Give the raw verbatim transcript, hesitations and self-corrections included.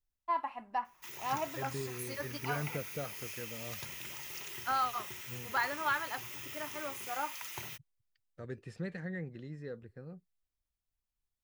لا بحبها، انا بحب تحبي الشخصيات دي قوي. الجرانتا بتاعته كده اه. اه. مم. وبعدين هو عامل افلام كتيره حلوه الصراحه. طب انت سمعتي حاجة انجليزي قبل كده؟